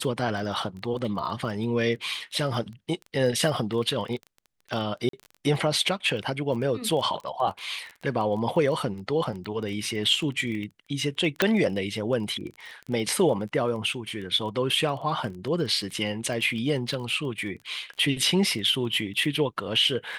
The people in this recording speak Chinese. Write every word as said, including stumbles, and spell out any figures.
做带来了很多的麻烦，因为像很呃像很多这种呃 infrastructure 它如果没有做好的话、嗯、对吧，我们会有很多很多的一些数据，一些最根源的一些问题，每次我们调用数据的时候都需要花很多的时间再去验证数据，去清洗数据，去做格式，